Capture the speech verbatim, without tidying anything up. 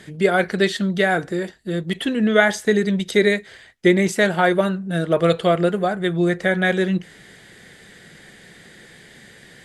Bir arkadaşım geldi. E, Bütün üniversitelerin bir kere deneysel hayvan e, laboratuvarları var ve bu veterinerlerin